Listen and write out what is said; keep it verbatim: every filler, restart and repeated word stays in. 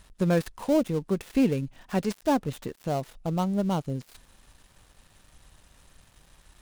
the most cordial good feeling had established itself among the mothers.